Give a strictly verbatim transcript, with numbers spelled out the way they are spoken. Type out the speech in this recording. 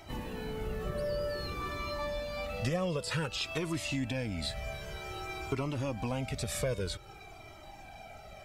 The owlets hatch every few days, but under her blanket of feathers,